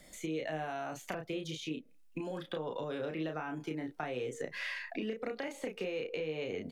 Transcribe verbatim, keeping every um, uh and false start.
sì, uh, strategici molto rilevanti nel paese. Le proteste che eh,